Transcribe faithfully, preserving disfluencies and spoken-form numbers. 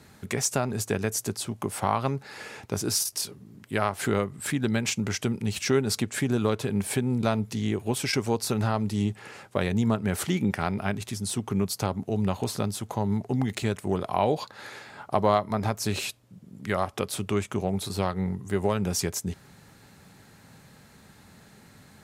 Gestern ist der letzte Zug gefahren. Das ist ja für viele Menschen bestimmt nicht schön. Es gibt viele Leute in Finnland, die russische Wurzeln haben, die, weil ja niemand mehr fliegen kann, eigentlich diesen Zug genutzt haben, um nach Russland zu kommen. Umgekehrt wohl auch. Aber man hat sich ja dazu durchgerungen zu sagen, wir wollen das jetzt nicht.